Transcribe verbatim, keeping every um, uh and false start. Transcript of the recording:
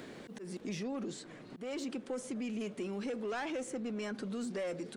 e juros, desde que possibilitem o regular recebimento dos débitos